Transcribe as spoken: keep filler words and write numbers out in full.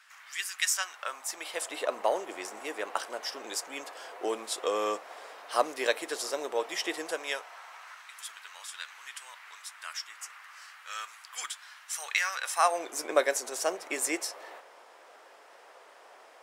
Wir sind gestern ähm, ziemlich heftig am Bauen gewesen hier. Wir haben achteinhalb Stunden gestreamt und äh, haben die Rakete zusammengebaut. Die steht hinter mir. Ich muss mit der Maus wieder im Monitor und da steht sie. Ähm, gut, V R-Erfahrungen sind immer ganz interessant. Ihr seht